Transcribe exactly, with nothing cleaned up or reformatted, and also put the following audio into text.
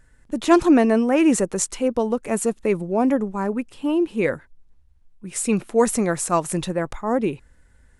The gentlemen and ladies at this table look as if they've wondered why we came here. We seem forcing ourselves into their party.